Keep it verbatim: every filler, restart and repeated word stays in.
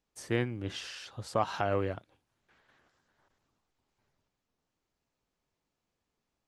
سين مش صح أوي يعني.